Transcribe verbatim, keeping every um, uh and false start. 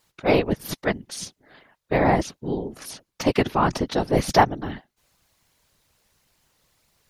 prey with sprints, whereas wolves take advantage of their stamina.